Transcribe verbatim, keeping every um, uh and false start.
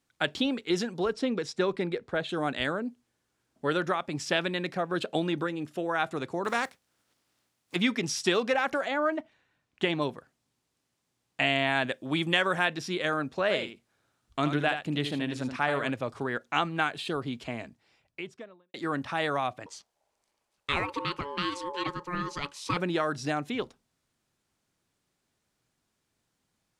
a team isn't blitzing but still can get pressure on Aaron, where they're dropping seven into coverage, only bringing four after the quarterback, if you can still get after Aaron, game over. And we've never had to see Aaron play under, under that, that condition, condition in his entire, entire N F L career. I'm not sure he can. It's going to limit your entire offense. Aaron can make amazing throws like seventy yards downfield.